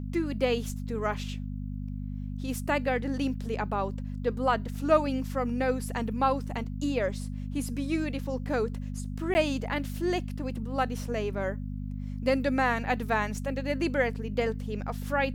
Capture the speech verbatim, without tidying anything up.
too dazed to rush. He staggered limply about, the blood flowing from nose and mouth and ears, his beautiful coat sprayed and flecked with bloody slaver. Then the man advanced and deliberately dealt him a frightful